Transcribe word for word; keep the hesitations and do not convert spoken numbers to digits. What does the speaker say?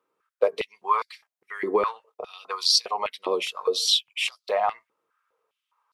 that didn't work very well. Uh, there was a settlement and I was, I was shut down.